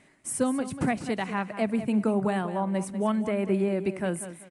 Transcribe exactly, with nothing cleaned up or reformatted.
So much pressure to have everything go well on this one day of the year because